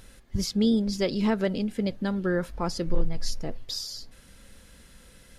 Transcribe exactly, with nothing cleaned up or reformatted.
This means that you have an infinite number of possible next steps.